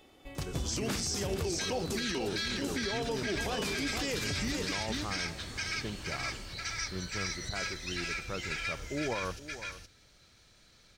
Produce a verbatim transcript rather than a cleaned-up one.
Junte-se ao doutor Bio, o biólogo mais entendido. An all-time think job in terms of Patrick Reed at the President's Cup, or